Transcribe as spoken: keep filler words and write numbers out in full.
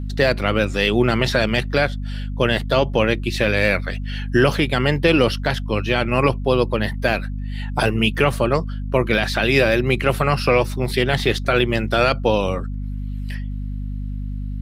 a través de una mesa de mezclas conectado por X L R. Lógicamente los cascos ya no los puedo conectar al micrófono porque la salida del micrófono solo funciona si está alimentada por